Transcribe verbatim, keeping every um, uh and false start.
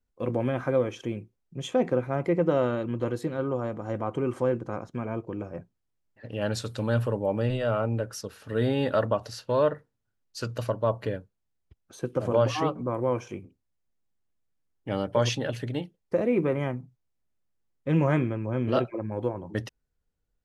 أربعمية حاجة وعشرين، مش فاكر. احنا كده كده المدرسين قالوا هيبقى هيبعتوا لي الفايل بتاع اسماء العيال كلها يعني. يعني ستمية في أربعمية، عندك صفرين أربع أصفار. ستة في أربعة بكام؟ ستة في أربعة أربعة وعشرين. بأربعة وعشرين. يعني أربعة وعشرين ألف جنيه. تقريبا يعني. المهم المهم لا، نرجع لموضوعنا.